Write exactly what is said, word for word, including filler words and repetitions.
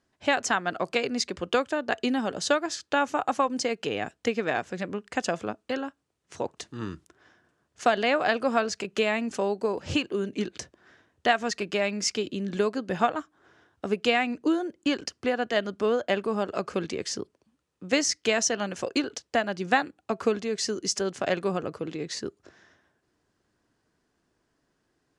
Her tager man organiske produkter, der indeholder sukkerstoffer, og får dem til at gære. Det kan være for eksempel kartofler eller frugt. Mm. For at lave alkohol skal gæringen foregå helt uden ilt. Derfor skal gæringen ske i en lukket beholder, og ved gæringen uden ilt bliver der dannet både alkohol og kuldioxid. Hvis gærcellerne får ilt, danner de vand og kuldioxid i stedet for alkohol og kuldioxid.